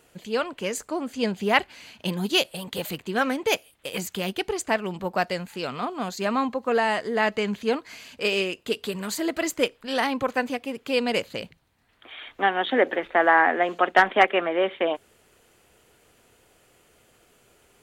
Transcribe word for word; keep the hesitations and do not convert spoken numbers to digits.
que es concienciar en, oye, en que efectivamente es que hay que prestarle un poco atención, ¿no? Nos llama un poco la, la atención eh, que, que no se le preste la importancia que, que merece. No, no se le presta la, la importancia que merece.